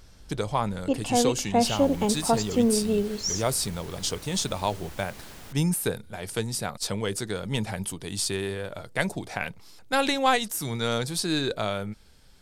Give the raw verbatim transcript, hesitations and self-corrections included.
是的话呢，可以去搜寻一下我们之前有一集有邀请了我的守天使的好伙伴 Vincent 来分享成为这个面谈组的一些呃甘苦谈。那另外一组呢，就是呃